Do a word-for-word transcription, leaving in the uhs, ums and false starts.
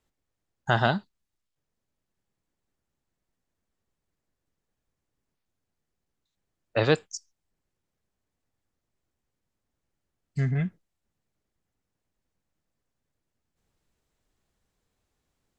Aha. Evet. Hı hı.